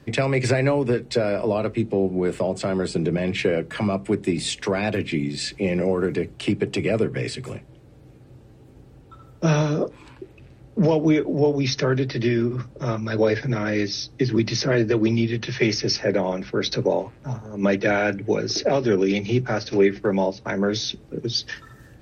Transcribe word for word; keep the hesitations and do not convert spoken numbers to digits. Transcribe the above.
You tell me, because I know that uh, a lot of people with Alzheimer's and dementia come up with these strategies in order to keep it together, basically. Uh, what we what we started to do, uh, my wife and I, is is we decided that we needed to face this head on. First of all, uh, my dad was elderly and he passed away from Alzheimer's. It was